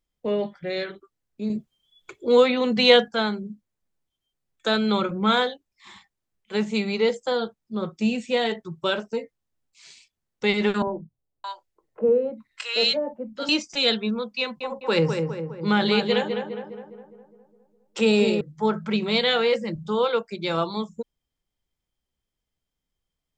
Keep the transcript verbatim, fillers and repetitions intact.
puedo creerlo. Y hoy un día tan, tan normal, recibir esta noticia de tu parte, pero qué, o sea, qué triste y al mismo tiempo, pues, me alegra que por primera vez en todo lo que llevamos